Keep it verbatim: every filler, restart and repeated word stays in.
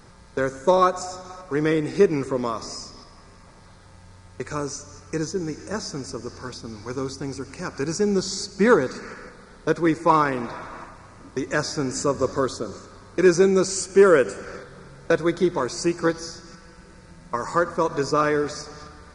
Their thoughts remain hidden from us because it is in the essence of the person where those things are kept. It is in the spirit that we find the essence of the person. It is in the spirit that we keep our secrets, our heartfelt desires,